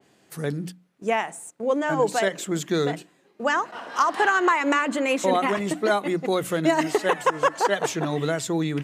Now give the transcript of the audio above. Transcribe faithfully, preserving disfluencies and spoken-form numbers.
Friend? Yes. Well, no, and the but... sex was good? But, well, I'll put on my imagination hat. All right, when you split up with your boyfriend and the sex was exceptional, but that's all you would